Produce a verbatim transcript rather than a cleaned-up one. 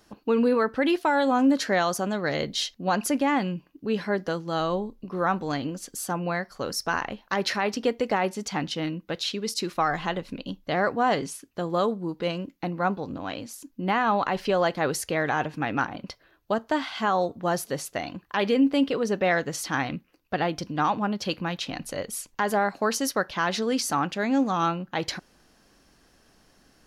When we were pretty far along the trails on the ridge, once again, we heard the low grumblings somewhere close by. I tried to get the guide's attention, but she was too far ahead of me. There it was, the low whooping and rumble noise. Now I feel like I was scared out of my mind. What the hell was this thing? I didn't think it was a bear this time, but I did not want to take my chances. As our horses were casually sauntering along, I turned